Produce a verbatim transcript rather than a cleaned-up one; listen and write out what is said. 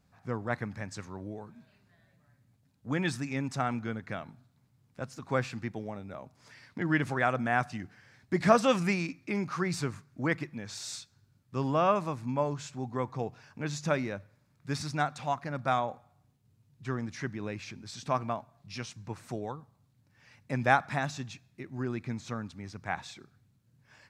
the recompense of reward. When is the end time going to come? That's the question people want to know. Let me read it for you out of Matthew. Because of the increase of wickedness, the love of most will grow cold. I'm going to just tell you, this is not talking about during the tribulation. This is talking about just before. And that passage, it really concerns me as a pastor.